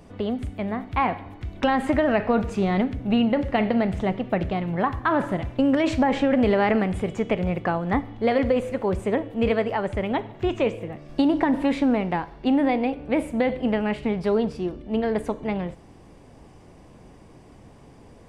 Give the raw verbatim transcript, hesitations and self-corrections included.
Teams എന്ന app. ക്ലാസുകൾ record ചെയ്യാനും വീണ്ടും കണ്ടു മനസ്സിലാക്കി പഠിക്കാനുമുള്ള അവസരം. ഇംഗ്ലീഷ് ഭാഷയുടെ നിലവാരം അനുസരിച്ച് തിരഞ്ഞെടുക്കാവുന്ന ലെവൽ ബേസ്ഡ് കോഴ്സുകൾ, നിരവധി അവസരങ്ങൾ, ഫീച്ചേഴ്സുകൾ. ഇനി കൺഫ്യൂഷൻ വേണ്ട. ഇന്ന് തന്നെ വെസ്റ്റ്ബർഗ് ഇന്റർനാഷണൽ ജോയിൻ ചെയ്യൂ. നിങ്ങളുടെ സ്വപ്നങ്ങൾ